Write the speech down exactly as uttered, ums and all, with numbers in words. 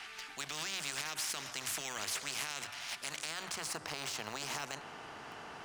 We believe you have something for us. We have an anticipation. We have an